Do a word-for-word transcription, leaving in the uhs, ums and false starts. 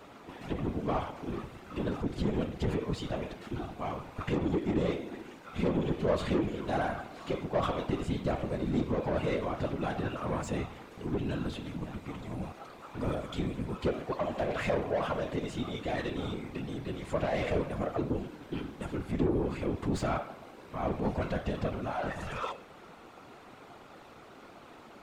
waaw dina jéem a jëfe aussi tamit waaw xeebuñu idée xeebuñu proche xeebuñu dara képp koo xamante ni si jàpp nga ni lii boo ko waxee waa Tadoula dinañ avancé wuñ nan la suñu buntu ngir ñëw nga kii wuñu ko képp ku am tamit xew boo xamante ni si nii gars yi dañuy dañuy dañuy photo ay xew defar album defal vidéo xew tout ça waaw boo contacté Tadoula